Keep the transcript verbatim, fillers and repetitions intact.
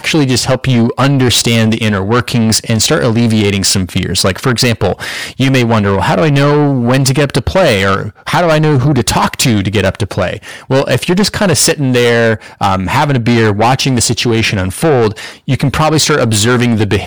actually just help you understand the inner workings and start alleviating some fears. Like, for example, you may wonder, well, how do I know when to get up to play? Or how do I know who to talk to to get up to play? Well, if you're just kind of sitting there, um, having a beer, watching the situation unfold, you can probably start observing the behavior